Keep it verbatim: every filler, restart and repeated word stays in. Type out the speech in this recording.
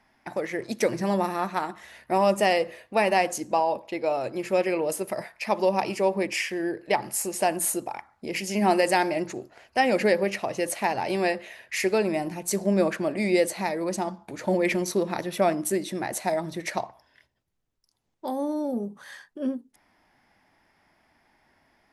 或者是一整箱的娃哈哈，然后再外带几包这个你说的这个螺蛳粉儿，差不多的话一周会吃两次三次吧，也是经常在家里面煮，但有时候也会炒一些菜啦，因为十个里面它几乎没有什么绿叶菜，如果想补充维生素的话，就需要你自己去买菜然后去炒。哦，嗯，